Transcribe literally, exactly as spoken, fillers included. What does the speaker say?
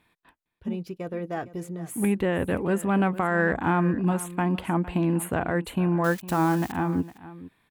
putting together that business. We did. It was one of our um, most fun campaigns that our team worked on. Um,